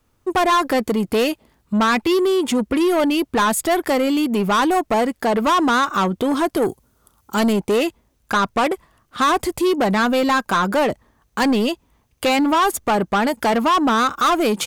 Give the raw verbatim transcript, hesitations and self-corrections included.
પરંપરાગત રીતે માટીની ઝૂંપડીઓની પ્લાસ્ટર કરેલી દિવાલો પર કરવામાં આવતું હતું અને તે કાપડ, હાથથી બનાવેલા કાગળ અને કેનવાસ પર પણ કરવામાં આવે છે.